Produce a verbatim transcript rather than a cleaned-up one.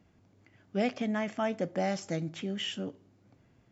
where can I find the best Lentil Soup